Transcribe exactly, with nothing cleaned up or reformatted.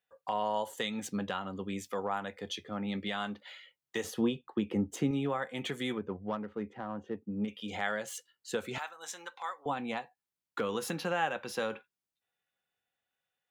all things Madonna, Louise, Veronica, Ciccone, and beyond. This week, we continue our interview with the wonderfully talented Nikki Harris. So if you haven't listened to part one yet, go listen to that episode.